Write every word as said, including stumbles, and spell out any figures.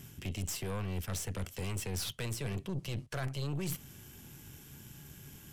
petizioni, false partenze, sospensioni, tutti tratti linguistici